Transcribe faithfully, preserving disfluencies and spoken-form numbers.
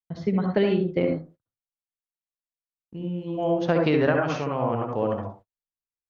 así más triste. No, sabes que drama yo no, no conozco.